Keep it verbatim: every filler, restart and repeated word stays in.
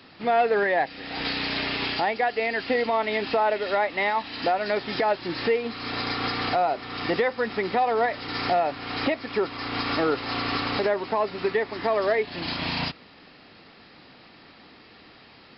My other reactor. I ain't got the inner tube on the inside of it right now, but I don't know if you guys can see uh, the difference in color, uh, temperature, or whatever causes the different coloration.